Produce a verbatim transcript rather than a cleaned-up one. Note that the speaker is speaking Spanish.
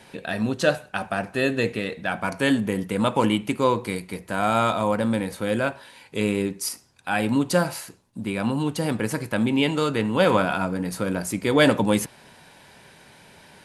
Hay muchas, aparte de que, aparte del, del tema político que, que está ahora en Venezuela, eh, s- hay muchas, digamos, muchas empresas que están viniendo de nuevo a, a Venezuela. Así que bueno, como dice